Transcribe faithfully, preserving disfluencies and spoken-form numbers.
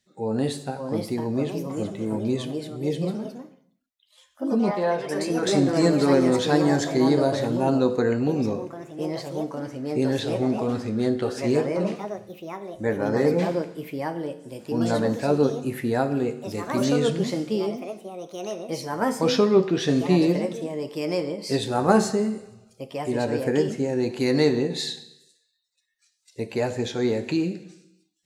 honesta, honesta contigo mismo, contigo mismo, mismo, misma. ¿Cómo te has venido sintiendo en los años que llevas andando por el mundo? ¿Tienes algún conocimiento, ¿Tienes algún conocimiento cierto, verdadero, y fiable de ti fundamentado y fiable de ti mismo? ¿O solo tu sentir es la base, o solo tu sentir de quién eres, es la base y la referencia de quién eres, de qué haces hoy aquí?